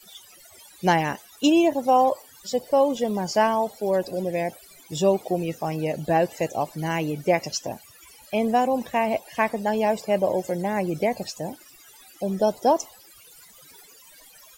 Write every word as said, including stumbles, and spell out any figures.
Nou ja, in ieder geval, ze kozen massaal voor het onderwerp zo kom je van je buikvet af na je dertigste. En waarom ga, ga ik het nou juist hebben over na je dertigste? Omdat dat